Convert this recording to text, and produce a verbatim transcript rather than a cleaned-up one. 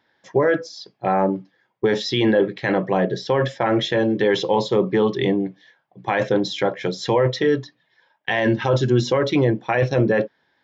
words. Um, we've seen that we can apply the sort function. There's also built-in Python structure sorted. And how to do sorting in Python, that